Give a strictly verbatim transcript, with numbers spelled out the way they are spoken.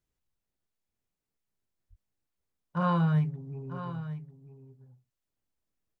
Ai, menina. Ai, menina.